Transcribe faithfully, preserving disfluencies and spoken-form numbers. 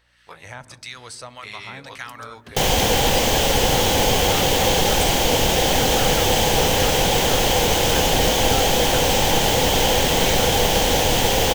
You have to deal with someone behind the counter.